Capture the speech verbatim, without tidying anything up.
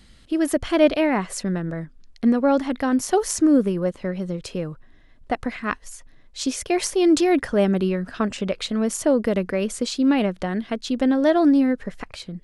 He was a petted heiress, remember, and the world had gone so smoothly with her hitherto, that perhaps she scarcely endured calamity or contradiction with so good a grace as she might have done had she been a little nearer perfection.